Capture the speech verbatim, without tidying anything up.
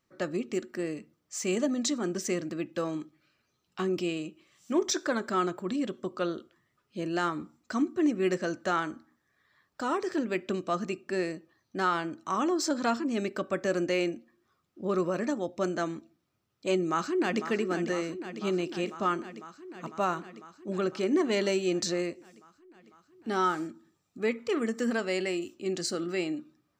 வீட்டிற்கு சேதமின்றி வந்து சேர்ந்து விட்டோம். அங்கே நூற்றுக்கணக்கான குடியிருப்புகள், எல்லாம் கம்பெனி வீடுகள்தான். காடுகள் வெட்டும் பகுதிக்கு நான் ஆலோசகராக நியமிக்கப்பட்டிருந்தேன். ஒரு வருட ஒப்பந்தம். என் மகன் அடிக்கடி வந்து என்னை கேட்பான், அப்பா உங்களுக்கு என்ன வேலை என்று. நான் வெட்டி விடுத்துகிற வேலை என்று சொல்வேன்.